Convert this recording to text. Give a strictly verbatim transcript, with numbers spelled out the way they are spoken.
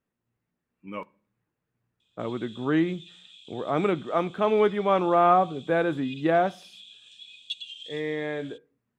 No. I would agree. I'm gonna. I'm coming with you on Rob. That that is a yes. And